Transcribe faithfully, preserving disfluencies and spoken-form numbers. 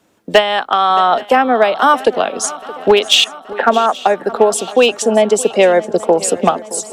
There are gamma-ray afterglows, which come up over the course of weeks and then disappear over the course of months.